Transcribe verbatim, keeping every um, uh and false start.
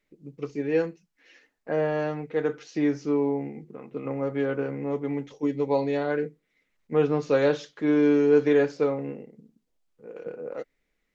do presidente, um, que era preciso, pronto, não haver, não haver muito ruído no balneário, mas não sei, acho que a direção uh,